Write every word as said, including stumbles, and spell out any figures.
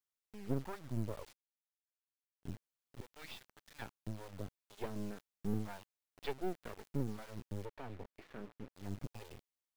ꯖꯒꯣꯏꯒꯨꯝꯕ ꯖꯒꯣꯏ ꯁꯥꯕꯁꯤꯅ ꯑꯩꯉꯣꯟꯗ ꯌꯥꯝꯅ ꯅꯨꯡꯉꯥꯏ ꯖꯒꯣꯏ ꯁꯥꯕꯁꯤꯅ ꯃꯔꯝ ꯑꯣꯏꯔꯀꯥꯟꯗ ꯏꯁꯥꯁꯤ ꯌꯥꯝ ꯅꯨꯡꯉꯥꯏ